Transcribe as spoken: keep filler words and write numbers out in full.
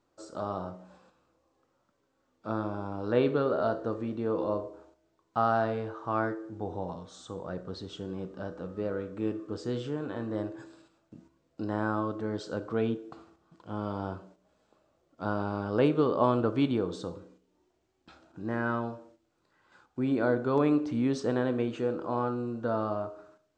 uh, uh, label at the video of I Heart Bohol, so I position it at a very good position, and then now there's a great uh, uh, label on the video. So now we are going to use an animation on the